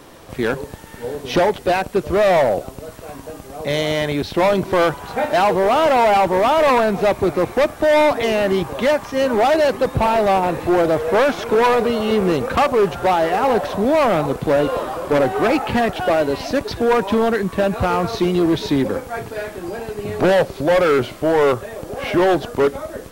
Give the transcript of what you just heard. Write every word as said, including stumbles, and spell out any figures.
here. Schultz back to throw. And he was throwing for Alvarado. Alvarado ends up with the football, and he gets in right at the pylon for the first score of the evening. Coverage by Alex Moore on the play. What a great catch by the six four, two hundred ten pound senior receiver. Ball flutters for Schultz, but